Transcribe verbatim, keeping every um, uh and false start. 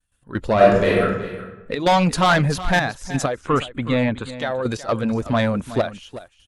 replied the bear. "A long time has passed since I first began to scour this oven with my own flesh.